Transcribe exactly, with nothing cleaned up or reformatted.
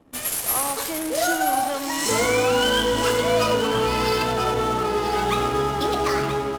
Off into the moon.